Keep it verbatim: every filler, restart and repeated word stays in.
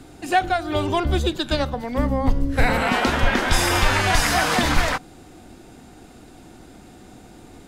Sacas los golpes y te queda como nuevo.